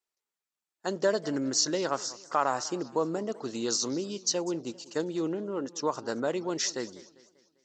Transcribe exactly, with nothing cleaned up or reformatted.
Anda ara d-nemmeslay ɣef tqerɛtin n waman akked yiẓmi i ttawin deg ikamyunen ur nettwaxdam ara i wannect-agi.